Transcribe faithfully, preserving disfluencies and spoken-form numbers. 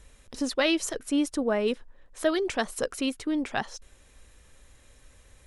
But as wave succeeds to wave, so interest succeeds to interest.